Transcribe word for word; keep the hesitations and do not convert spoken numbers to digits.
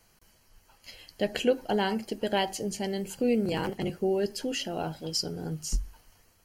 Der Klub erlangte bereits in seinen frühen Jahren eine hohe Zuschauerresonanz.